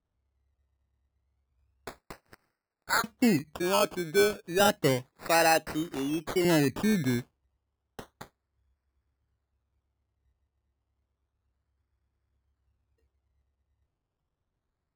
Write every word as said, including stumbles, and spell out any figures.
Akù tí wọ́n ti dé yàtọ̀ sára ti èyí tí wọn ò tíì dé.